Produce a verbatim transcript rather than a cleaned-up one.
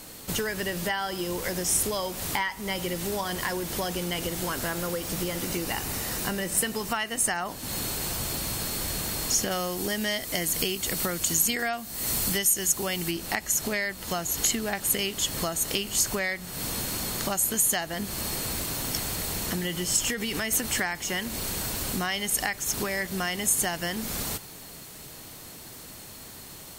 derivative value or the slope at negative one, I would plug in negative one, but I'm going to wait to the end to do that. I'm going to simplify this out. So limit as h approaches zero. This is going to be x squared plus two x h plus h squared plus the seven. I'm going to distribute my subtraction. Minus x squared minus seven